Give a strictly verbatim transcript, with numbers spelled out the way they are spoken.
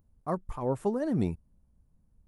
our powerful enemy.